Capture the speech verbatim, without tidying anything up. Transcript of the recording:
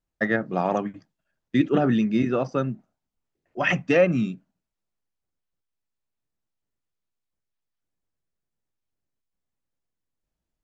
حاجه بالعربي تيجي تقولها بالانجليزي اصلا واحد تاني.